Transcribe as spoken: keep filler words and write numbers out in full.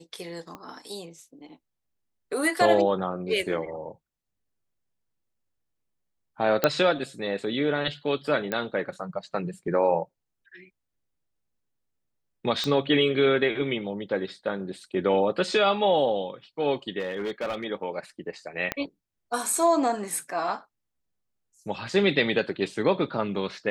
いけるのがいいですね。上から見てそうなんですね。よ。はい、私はですね、そう遊覧飛行ツアーに何回か参加したんですけど、はい。まあ、シュノーケリングで海も見たりしたんですけど、私はもう飛行機で上から見る方が好きでしたね。え、あ、そうなんですか？もう初めて見た時すごく感動し